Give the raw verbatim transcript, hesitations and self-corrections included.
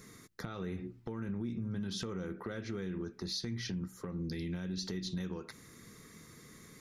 Colley, born in Wheaton, Minnesota, graduated with distinction from the United States Naval Academy.